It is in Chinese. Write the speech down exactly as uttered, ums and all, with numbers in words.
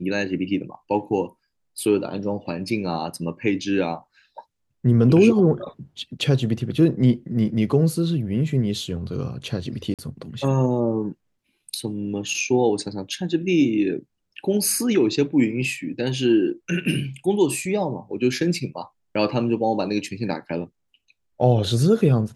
依赖 G P T 的嘛，包括所有的安装环境啊，怎么配置啊。你们都要用 ChatGPT 吧？就是你你你公司是允许你使用这个 ChatGPT 这种东西？嗯、呃，怎么说？我想想 ，ChatGPT 公司有些不允许，但是工作需要嘛，我就申请嘛，然后他们就帮我把那个权限打开了。哦，是这个样子。